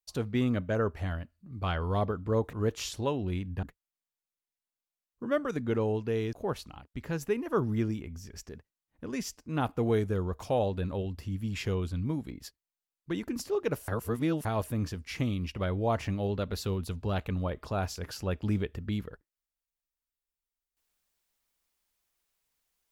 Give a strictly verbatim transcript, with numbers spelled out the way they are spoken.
of Being a Better Parent by Robert Broke. Rich slowly dug. Remember the good old days? Of course not, because they never really existed. At least not the way they're recalled in old T V shows and movies. But you can still get a fair reveal of how things have changed by watching old episodes of black and white classics like Leave It to Beaver.